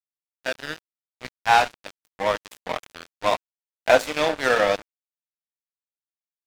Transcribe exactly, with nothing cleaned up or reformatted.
header, we add the largest washer as well. As you know, we are uh,